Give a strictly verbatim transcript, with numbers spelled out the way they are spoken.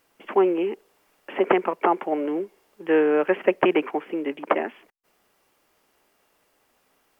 soigner, c'est important pour nous de respecter les consignes de vitesse.